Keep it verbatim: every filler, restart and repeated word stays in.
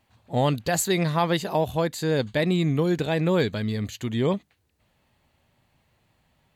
Und deswegen habe ich auch heute Benny null drei null bei mir im Studio.